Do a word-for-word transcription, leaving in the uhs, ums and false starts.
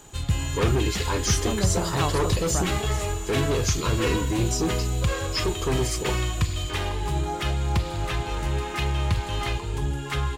Wollen wir nicht ein Stück Sachertorte essen? Wenn wir schon einmal in Wien sind, schlug Toni vor.